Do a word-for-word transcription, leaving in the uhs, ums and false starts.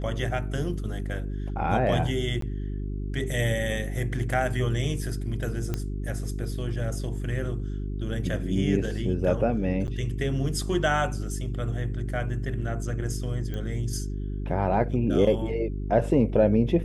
pode errar tanto, né, cara? Ah, não é. pode é, replicar violências que muitas vezes essas pessoas já sofreram durante a vida. Isso, ali. Exatamente. Então, tem que ter muitos cuidados, assim, para não replicar determinadas agressões, violências. Caraca, então... e, e assim, pra mim, de